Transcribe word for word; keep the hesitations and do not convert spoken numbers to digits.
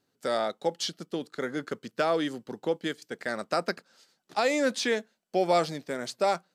та, копчетата от кръга Капитал, Иво Прокопиев и така нататък. А иначе, по-важните неща,